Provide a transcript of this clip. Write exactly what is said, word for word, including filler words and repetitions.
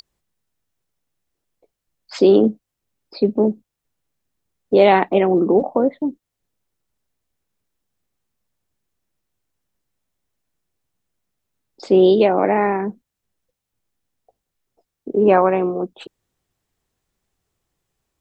Sí, sí, pues. Y era, era un lujo eso. Sí, y ahora, y ahora hay mucho.